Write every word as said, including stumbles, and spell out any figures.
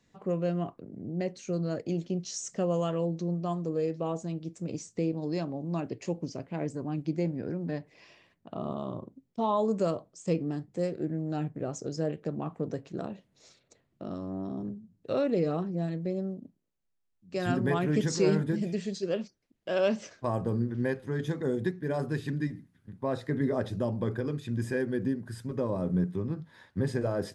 Makro ve ma- metroda ilginç skalalar olduğundan dolayı bazen gitme isteğim oluyor ama onlar da çok uzak. Her zaman gidemiyorum ve aa, pahalı da segmentte ürünler biraz, özellikle makrodakiler. Aa, öyle ya, yani benim genel Şimdi metroyu market çok şeyim, övdük. düşüncelerim. Evet. Pardon, metroyu çok övdük. Biraz da şimdi başka bir açıdan bakalım. Şimdi sevmediğim kısmı da var metronun. Mesela